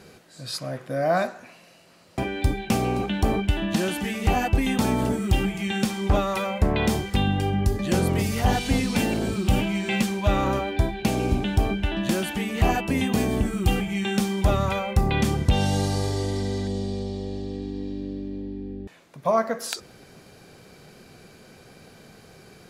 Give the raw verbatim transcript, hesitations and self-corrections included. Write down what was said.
Just like that. Just be happy with who you are. Just be happy with who you are. Just be happy with who you are. The pockets